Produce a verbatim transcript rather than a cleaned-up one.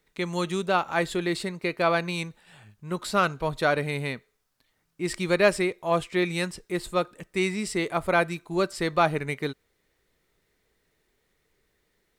کہ موجودہ آئسولیشن کے قوانین نقصان پہنچا رہے ہیں۔ اس کی وجہ سے آسٹریلینز اس وقت تیزی سے افرادی قوت سے باہر نکل